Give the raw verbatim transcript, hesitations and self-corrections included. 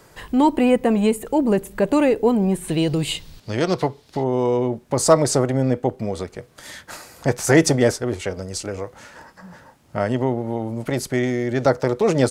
Но при этом есть область, в которой он не сведущ. Наверное, по, по, по самой современной поп-музыке. Это, за этим я совершенно не слежу. Они, в принципе, редакторы тоже не